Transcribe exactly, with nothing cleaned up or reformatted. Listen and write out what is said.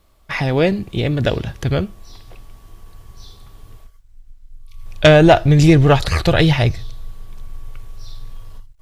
حيوان يا اما دولة. تمام. آه لا، من غير، براحتك اختار اي حاجة.